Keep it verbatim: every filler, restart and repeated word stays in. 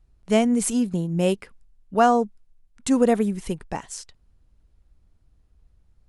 Then this evening make, well, do whatever you think best.